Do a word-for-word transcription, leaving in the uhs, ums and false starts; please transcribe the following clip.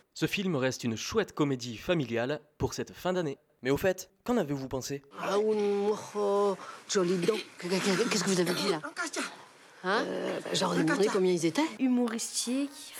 Ce film reste une chouette comédie familiale pour cette fin d'année. Mais au fait, qu'en avez-vous pensé? Ah, un joli don. Qu'est-ce que vous avez dit là? Hein euh, bah, J'ai demandé combien ils étaient. Humoristique,